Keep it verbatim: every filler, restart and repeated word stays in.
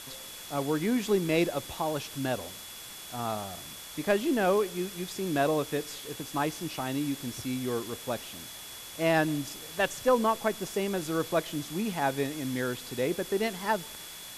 uh, were usually made of polished metal. Uh, because, you know, you, you've seen metal, if it's, if it's nice and shiny, you can see your reflection. And that's still not quite the same as the reflections we have in, in mirrors today, but they didn't have